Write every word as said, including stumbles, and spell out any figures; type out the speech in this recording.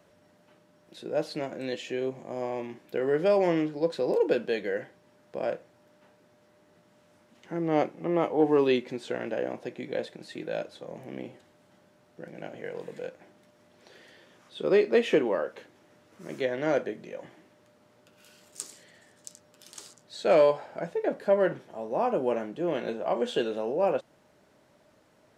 So that's not an issue. Um, the Revell one looks a little bit bigger, but I'm not I'm not overly concerned. I don't think you guys can see that, so let me bring it out here a little bit. So they, they should work. Again, not a big deal. So I think I've covered a lot of what I'm doing. Obviously there's a lot of